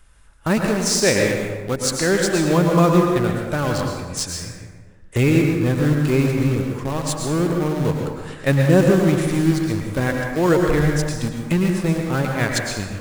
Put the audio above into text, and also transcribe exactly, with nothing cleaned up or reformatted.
I can say what scarcely one mother in a thousand can say. Abe never gave me a cross word or look, and never refused in fact or appearance to do anything I asked him.